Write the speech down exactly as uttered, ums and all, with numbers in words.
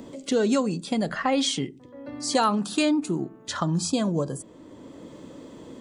这又一天的开始，向天主呈现我的